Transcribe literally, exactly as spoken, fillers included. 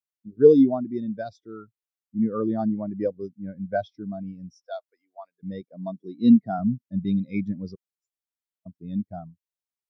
really you wanted to be an investor. You knew early on you wanted to be able to, you know, invest your money in stuff, but you wanted to make a monthly income, and being an agent was a monthly income.